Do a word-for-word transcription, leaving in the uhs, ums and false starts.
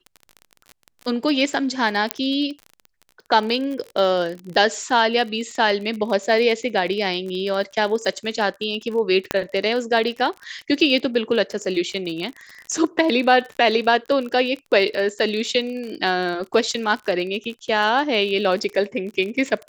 उनको ये समझाना कि कमिंग दस साल या बीस साल में बहुत सारी ऐसी गाड़ी आएंगी और क्या वो सच में चाहती हैं कि वो वेट करते रहे उस गाड़ी का, क्योंकि ये तो बिल्कुल अच्छा सोल्यूशन नहीं है। सो so, पहली बात पहली बात तो उनका ये सोल्यूशन क्वेश्चन मार्क करेंगे कि क्या है ये लॉजिकल थिंकिंग कि सब